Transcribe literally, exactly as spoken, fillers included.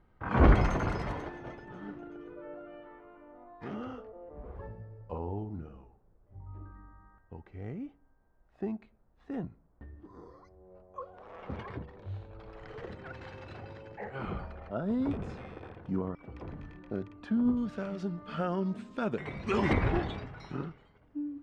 Oh no. Okay? Think thin. Right? You are a two thousand pound feather.